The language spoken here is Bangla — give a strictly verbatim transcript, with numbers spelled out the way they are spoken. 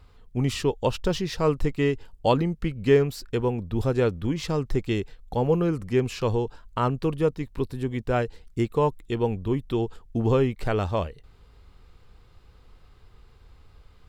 উনিশশো অষ্টাশি সাল থেকে অলিম্পিক গেমস এবং দুহাজার দুই সাল থেকে কমনওয়েলথ গেমস সহ আন্তর্জাতিক প্রতিযোগিতায় একক এবং দ্বৈত উভয়ই খেলা হয়।